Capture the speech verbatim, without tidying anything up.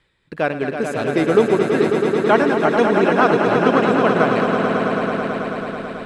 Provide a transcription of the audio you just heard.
காரங்களுக்கு சலுகைகளும் கொடுத்து கடன் கட்ட முடியலன்னா அது தள்ளுபடியும் பண்றாங்க.